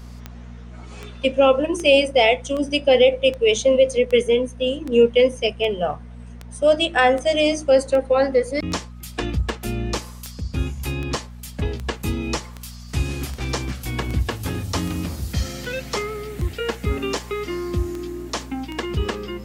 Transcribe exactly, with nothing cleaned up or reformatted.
The problem says that choose the correct equation which represents the Newton's second law. So the answer is, first of all, this is